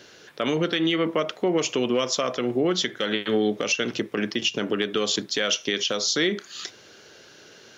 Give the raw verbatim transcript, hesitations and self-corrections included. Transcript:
Таму гэта не выпадкова, што ў двадцатым годзе, калі у Лукашэнкі палітычна былі досыць цяжкія часы,